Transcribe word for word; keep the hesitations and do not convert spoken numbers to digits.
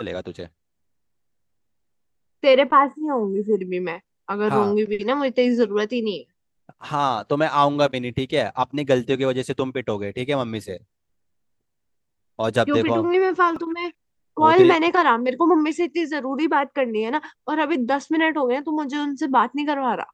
लेगा तुझे। तेरे पास नहीं होंगी फिर भी मैं, अगर हाँ होंगी भी ना मुझे तेरी जरूरत ही नहीं है। हाँ तो मैं आऊंगा भी नहीं, ठीक है? अपनी गलतियों की वजह से तुम पिटोगे, ठीक है, मम्मी से। और जब क्यों देखो पिटूंगी मैं फालतू में? वो कॉल तेरी मैंने करा, मेरे को मम्मी से इतनी जरूरी बात करनी है ना, और अभी दस मिनट हो गए हैं, तू मुझे उनसे बात नहीं करवा रहा।